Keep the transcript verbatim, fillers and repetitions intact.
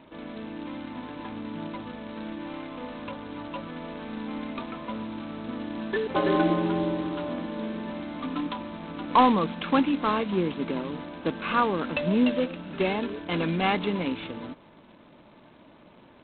Almost twenty-five years ago, the power of music, dance, and imagination